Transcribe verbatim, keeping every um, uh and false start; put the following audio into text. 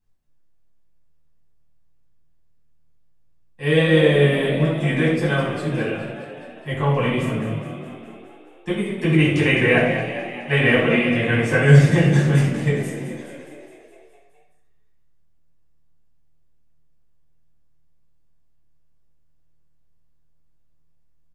Eh, multidirectional shooter. Es como político. ¿Tú, tú crees que la idea, la idea política que salió del dos mil trece?